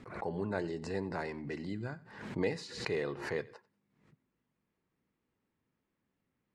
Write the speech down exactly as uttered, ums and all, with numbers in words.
com una llegenda envellida més que el fet.